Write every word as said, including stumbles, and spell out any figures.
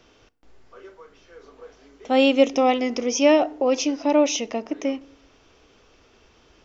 Твои виртуальные друзья очень хорошие, как и ты.